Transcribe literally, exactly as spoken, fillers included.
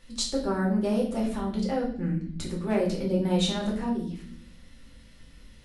reached the garden gate, they found it open, to the great indignation of the Caliph.